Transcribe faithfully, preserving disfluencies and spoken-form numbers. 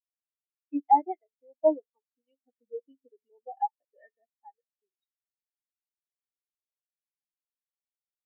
It added that Singapore would continue contributing to the global effort to address climate change.